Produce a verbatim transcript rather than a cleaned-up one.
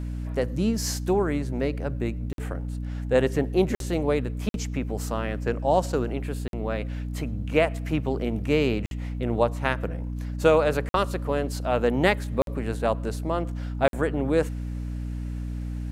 that these stories make a big difference, that it's an interesting way to teach people science and also an interesting way to get people engaged in what's happening. So as a consequence, uh, the next book, which is out this month, I've written with